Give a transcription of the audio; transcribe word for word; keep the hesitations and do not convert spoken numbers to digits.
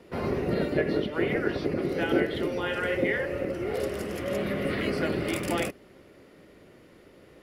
Texas Raiders comes down our show line right here. three seventeen point